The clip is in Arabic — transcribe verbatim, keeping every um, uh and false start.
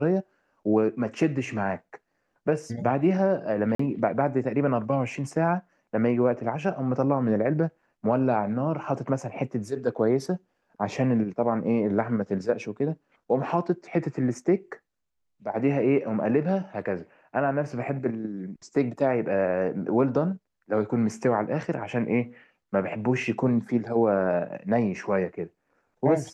وما تشدش معاك. بس مم. بعديها لما يجي بعد تقريبا أربعة وعشرين ساعه لما يجي وقت العشاء اقوم مطلعه من العلبه، مولع على النار، حاطط مثلا حته زبده كويسه عشان طبعا ايه اللحمه ما تلزقش وكده، واقوم حاطط حته الستيك بعديها ايه اقوم قلبها هكذا. انا عن نفسي بحب الستيك بتاعي يبقى ويل دان، لو يكون مستوي على الاخر، عشان ايه ما بحبوش يكون فيه اللي هو ني شويه كده وبس.